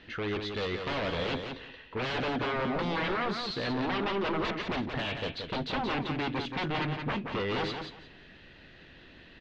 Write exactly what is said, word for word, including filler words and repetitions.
Patriots Day holiday, grab and go meals and lemon enrichment packets continue to be distributed weekdays